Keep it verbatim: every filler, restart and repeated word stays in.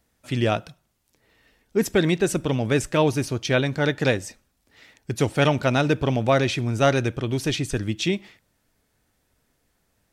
afiliată. Îți permite să promovezi cauze sociale în care crezi. Îți oferă un canal de promovare și vânzare de produse și servicii